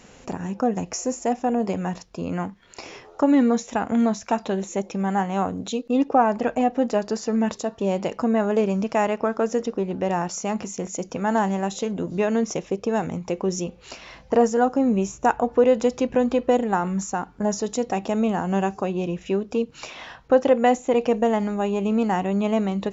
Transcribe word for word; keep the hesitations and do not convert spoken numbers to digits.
trae con l'ex Stefano De Martino. Come mostra uno scatto del settimanale Oggi, il quadro è appoggiato sul marciapiede, come a voler indicare qualcosa di cui liberarsi, anche se il settimanale lascia il dubbio non sia effettivamente così. Trasloco in vista oppure oggetti pronti per l'AMSA, la società che a Milano raccoglie i rifiuti? Potrebbe essere che Belen voglia eliminare ogni elemento